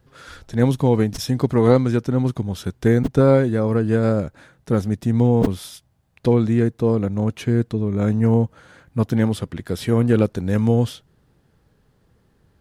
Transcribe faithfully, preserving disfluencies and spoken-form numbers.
Teníamos como veinticinco programas, ya tenemos como setenta y ahora ya transmitimos todo el día y toda la noche, todo el año. No teníamos aplicación, ya la tenemos.